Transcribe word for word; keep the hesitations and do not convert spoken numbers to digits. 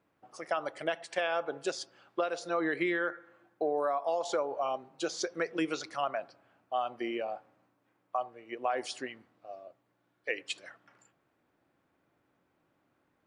Click on the Connect tab and just let us know you're here, or uh, also um, just sit, leave us a comment on the, uh, on the live stream uh, page there.